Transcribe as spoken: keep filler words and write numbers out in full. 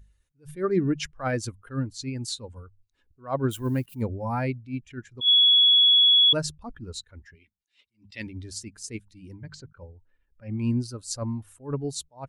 The fairly rich prize of currency and silver, the robbers were making a wide detour to the less populous country, intending to seek safety in Mexico by means of some fordable spot